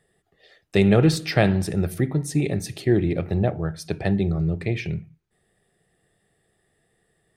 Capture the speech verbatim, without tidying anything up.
They noticed trends in the frequency and security of the networks depending on location.